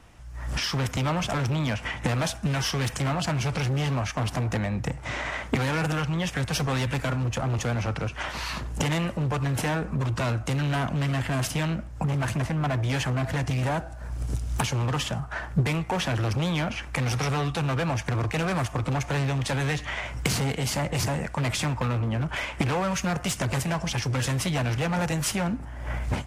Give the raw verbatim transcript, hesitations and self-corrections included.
Subestimamos a los niños y además nos subestimamos a nosotros mismos constantemente. Y voy a hablar de los niños, pero esto se podría aplicar mucho a muchos de nosotros. Tienen un potencial brutal, tienen una, una imaginación, una imaginación maravillosa, una creatividad asombrosa. Ven cosas los niños que nosotros los adultos no vemos. ¿Pero por qué no vemos? Porque hemos perdido muchas veces ese, esa, esa conexión con los niños, ¿no? Y luego vemos un artista que hace una cosa súper sencilla, nos llama la atención